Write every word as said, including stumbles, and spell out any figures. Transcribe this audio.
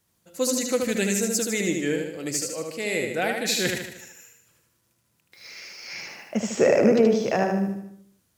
Wo sind die Computer? Hier sind zu wenige. Und ich so, okay, danke schön. Es ist äh, wirklich, ähm,